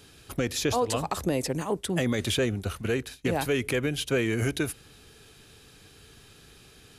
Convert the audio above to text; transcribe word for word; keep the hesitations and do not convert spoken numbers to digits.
acht meter zestig oh, lang. Oh, toch acht meter. Nou, toen... één meter zeventig breed. Je ja. hebt twee cabins, twee hutten.